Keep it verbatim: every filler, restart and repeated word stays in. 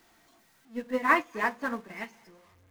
Gli operai si alzano presto.